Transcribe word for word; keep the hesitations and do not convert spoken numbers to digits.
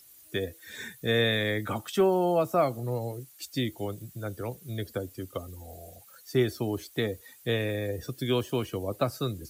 て、えー、学長はさ、この、きっちりこう、なんていうのネクタイっていうか、あの、清掃して、えー、卒業証書を渡すんです。